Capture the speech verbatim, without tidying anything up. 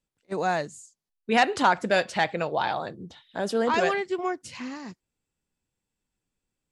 It was. We hadn't talked about tech in a while, and I was really into I it. I want to do more tech.